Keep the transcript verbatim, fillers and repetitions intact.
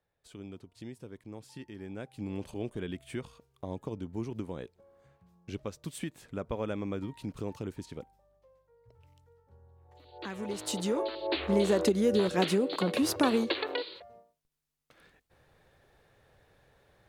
Sur une note optimiste avec Nancy et Léna qui nous montreront que la lecture a encore de beaux jours devant elle. Je passe tout de suite la parole à Mamadou qui nous présentera le festival. À vous les studios, les ateliers de Radio Campus Paris.